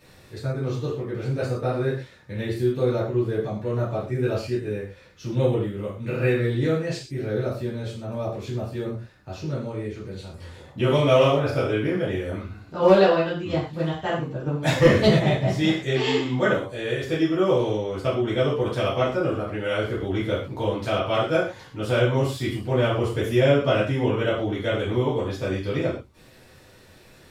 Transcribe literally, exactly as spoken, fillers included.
Está entre nosotros porque presenta esta tarde en el Instituto de la Cruz de Pamplona, a partir de las siete, su nuevo libro, Rebeliones y Revelaciones, una nueva aproximación a su memoria y su pensamiento. Yoconda, hola, buenas tardes, bienvenida. Hola, buenos días, buenas tardes, perdón. Sí, eh, bueno, eh, este libro está publicado por Chalaparta, no es la primera vez que publica con Chalaparta. No sabemos si supone algo especial para ti volver a publicar de nuevo con esta editorial.